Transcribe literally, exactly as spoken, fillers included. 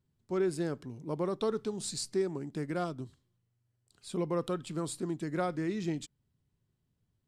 Por exemplo, o laboratório tem um sistema integrado. Se o laboratório tiver um sistema integrado, e aí, gente,